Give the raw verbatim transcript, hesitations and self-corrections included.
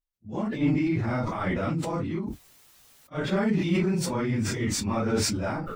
What indeed have I done for you? A child even soils its mother's lap.